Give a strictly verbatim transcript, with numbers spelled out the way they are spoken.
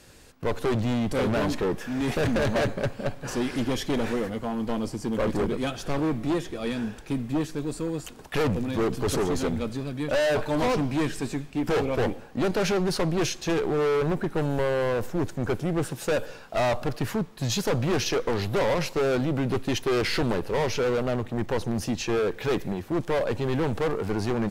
Waktu di përmen shkrejt. Se i ke shkel apo jo, me ka mënda nëse cilin kujtore. Janë shtatëdhjetë bjeshk, a janë këtë bjeshk të Kosovës? Këtë Kosovës. Nga gjitha bjeshk? Ka ma shumë bjeshk se që ki fotografi? Janë të është disa bjeshk që nuk i kom fut në këtë libër, sepse për t'i fut të gjitha bjeshk që është do është, libri do t'ishte shumë majtrash, edhe na nuk kemi pas mundësi që krejt me i fut, po e kemi lumë për verzionin